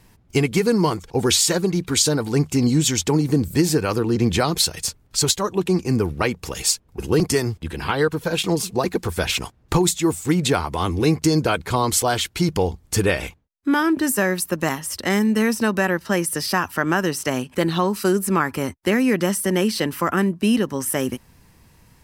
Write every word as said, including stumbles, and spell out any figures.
In a given month, over seventy percent of LinkedIn users don't even visit other leading job sites. So start looking in the right place. With LinkedIn, you can hire professionals like a professional. Post your free job on linkedin dot com slash people today. Mom deserves the best, and there's no better place to shop for Mother's Day than Whole Foods Market. They're your destination for unbeatable savings.